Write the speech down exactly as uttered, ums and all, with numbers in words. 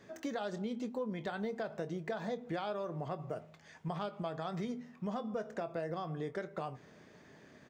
कि राजनीति को मिटाने का तरीका है प्यार और मोहब्बत। महात्मा गांधी मोहब्बत का पैगाम लेकर काम